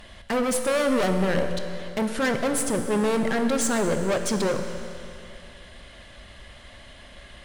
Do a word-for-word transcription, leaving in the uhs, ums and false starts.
I was thoroughly unnerved, and for an instant remained undecided what to do.